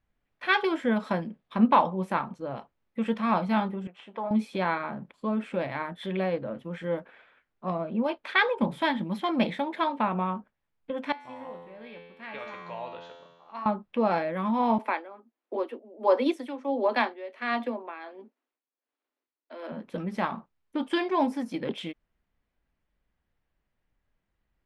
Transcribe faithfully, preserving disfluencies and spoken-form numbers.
他就是很很保护嗓子，就是他好像就是吃东西啊、喝水啊之类的，就是呃，因为他那种算什么？算美声唱法吗？就是他其实我觉得也不太像。调挺高的是吧？啊，对，然后反正我就我的意思就是说，我感觉他就蛮呃，怎么讲，就尊重自己的职